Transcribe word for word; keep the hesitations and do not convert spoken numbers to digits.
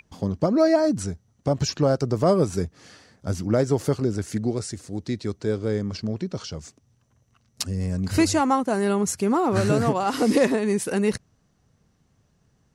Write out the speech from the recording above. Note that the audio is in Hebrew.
נכון, פעם לא היה את זה. פעם פשוט לא היה את הדבר הזה. אז אולי זה הופך לאיזו פיגורה ספרותית יותר משמעותית עכשיו. כפי שאמרת, אני לא מסכימה, אבל לא נורא. אני...